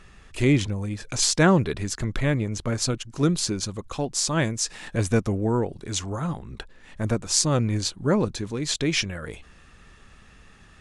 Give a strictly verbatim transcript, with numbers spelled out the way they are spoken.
occasionally astounded his companions by such glimpses of occult science as that the world is round and that the sun is relatively stationary.